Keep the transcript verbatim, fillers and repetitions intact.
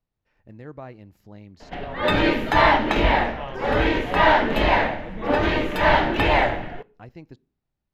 and thereby inflamed Police come here! Police come here! Police come here! I think the